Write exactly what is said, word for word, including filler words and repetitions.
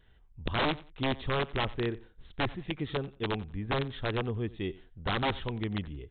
Vibe কে ছয় প্লাসের specification এবং ডিজাইন সাজানো হয়েছে দামের সঙ্গে মিলিয়ে।